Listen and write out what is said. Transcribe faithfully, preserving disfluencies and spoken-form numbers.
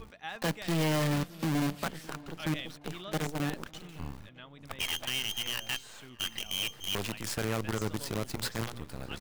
Abigail. Okay, he loves that. And now we make it super yellow. Důležitý seriál bude ve vysílacím schématu televize.